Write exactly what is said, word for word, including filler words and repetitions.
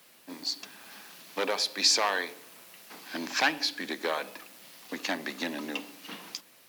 Let us be sorry, and thanks be to God, we can begin anew.